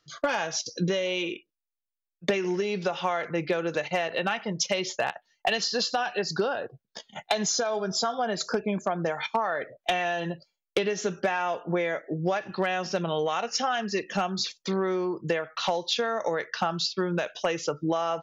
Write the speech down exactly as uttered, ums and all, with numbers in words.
pressed, they they leave the heart, they go to the head, and I can taste that. And it's just not as good. And so when someone is cooking from their heart, and it is about where what grounds them, and a lot of times it comes through their culture, or it comes through that place of love